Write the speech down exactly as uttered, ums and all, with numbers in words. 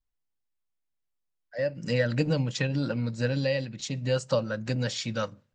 يا ابني، هي الجبنه الموتشاريلا الموتزاريلا هي اللي بتشد يا اسطى، ولا الجبنه الشيدر؟